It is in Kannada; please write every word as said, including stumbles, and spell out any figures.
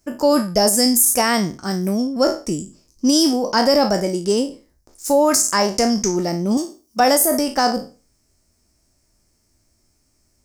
ಕೋಡ್ ಡಸಂಟ್ ಸ್ಕ್ಯಾನ್ ಅನ್ನು ಒತ್ತಿ. ನೀವು ಅದರ ಬದಲಿಗೆ ಫೋರ್ಸ್ ಐಟಮ್ ಟೂಲ್ ಅನ್ನು ಬಳಸಬೇಕಾಗುತ್ತದೆ.